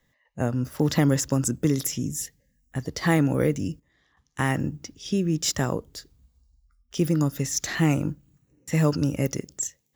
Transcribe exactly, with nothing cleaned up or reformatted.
um, full-time responsibilities at the time already. And he reached out, giving of his time to help me edit.